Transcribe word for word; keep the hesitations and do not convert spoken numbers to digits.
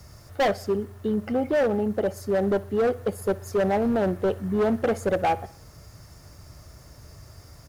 Fósil incluye una impresión de piel excepcionalmente bien preservada.